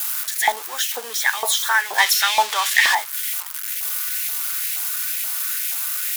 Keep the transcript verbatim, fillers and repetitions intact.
seine ursprüngliche Ausstrahlung als Bauerndorf erhalten.